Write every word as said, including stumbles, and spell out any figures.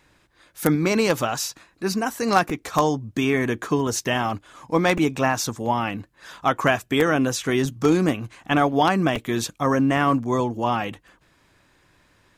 For many of us, there's nothing like a cold beer to cool us down, or maybe a glass of wine. Our craft beer industry is booming, and our winemakers are renowned worldwide.